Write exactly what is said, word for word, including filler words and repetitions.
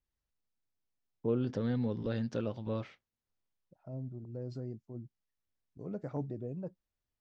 كله تمام والله، انت إيه الاخبار؟ الحمد لله زي الفل. بقول لك يا حبي، بما انك